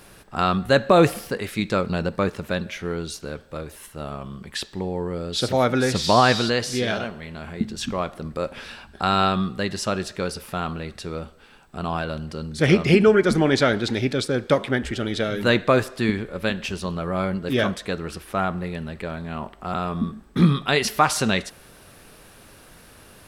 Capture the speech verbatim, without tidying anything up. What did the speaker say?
Um, they're both, if you don't know, they're both adventurers. They're both um, explorers, survivalists. Survivalists. Yeah. yeah, I don't really know how you describe them, but um, they decided to go as a family to a, an island. And so he um, he normally does them on his own, doesn't he? He does the documentaries on his own. They both do adventures on their own. They've yeah. come together as a family and they're going out. Um, it's fascinating.